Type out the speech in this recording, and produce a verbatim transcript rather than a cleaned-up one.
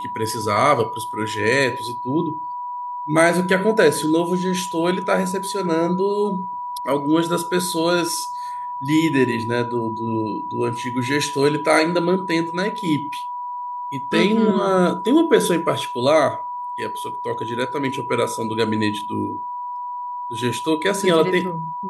que precisava para os projetos e tudo. Mas o que acontece? O novo gestor ele está recepcionando algumas das pessoas líderes, né, do, do, do antigo gestor, ele está ainda mantendo na equipe. E tem, uhum. uma, tem uma pessoa em particular, que é a pessoa que toca diretamente a operação do gabinete do, do gestor, que assim, ela tem,